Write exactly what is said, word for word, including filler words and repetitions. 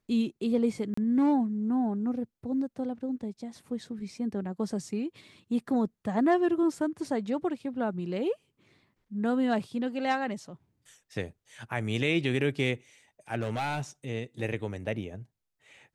Y ella le dice, no, no, no responda toda la pregunta, ya fue suficiente, una cosa así. Y es como tan avergonzante. O sea, yo, por ejemplo, a Miley, no me imagino que le hagan eso. Sí. A Milei yo creo que a lo más eh, le recomendarían.